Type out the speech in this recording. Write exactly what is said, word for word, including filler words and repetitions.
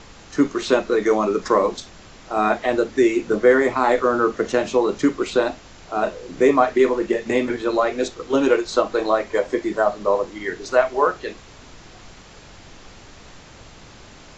two percent that go into the pros, uh, and that the, the very high earner potential, the two percent, uh, they might be able to get name, image, and likeness, but limited at something like uh, fifty thousand dollars a year. Does that work? And